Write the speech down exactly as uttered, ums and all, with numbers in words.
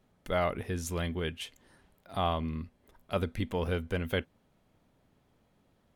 about his language, um, other people have been affected.